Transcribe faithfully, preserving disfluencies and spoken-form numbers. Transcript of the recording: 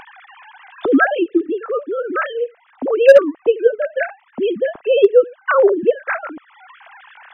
Su madre y sus hijos normales murieron siglos atrás, mientras que ellos aún viajaban.